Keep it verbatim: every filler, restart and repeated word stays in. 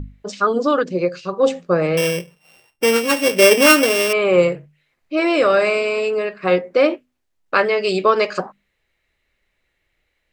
장소를 되게 가고 싶어 해. 그래서 사실 내년에 해외여행을 갈 때, 만약에 이번에 갔